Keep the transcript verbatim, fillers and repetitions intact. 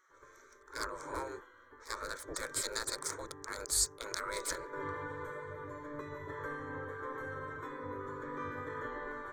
None of whom have left their genetic footprints in the region.